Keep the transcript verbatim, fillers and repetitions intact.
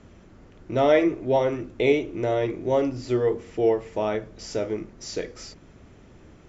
nine one eight nine one zero four five seven six.